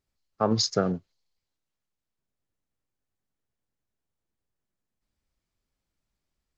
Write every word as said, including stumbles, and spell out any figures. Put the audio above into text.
Hamstern.